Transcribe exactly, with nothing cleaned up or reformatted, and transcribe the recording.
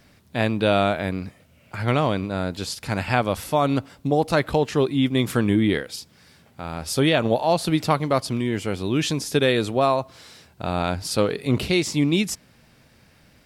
and uh, and I don't know, and uh, just kind of have a fun multicultural evening for New Year's. Uh, so yeah, and we'll also be talking about some New Year's resolutions today as well. Uh, so in case you need